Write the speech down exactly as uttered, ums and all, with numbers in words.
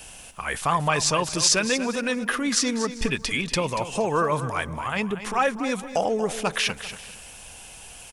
I found myself descending with an increasing rapidity till the horror of my mind deprived me of all reflection.